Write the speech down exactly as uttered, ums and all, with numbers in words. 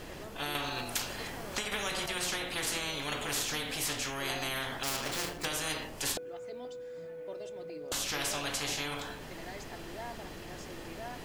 Um, think of it like you do a straight piercing, you want to put a straight piece of jewelry in there. Um, it just doesn't just stress on the tissue.